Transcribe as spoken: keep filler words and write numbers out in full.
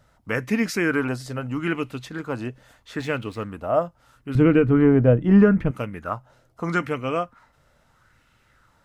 매트릭스에 의뢰를 해서 지난 육 일부터 칠 일까지 실시한 조사입니다. 윤석열 대통령에 대한 일 년 평가입니다. 긍정평가가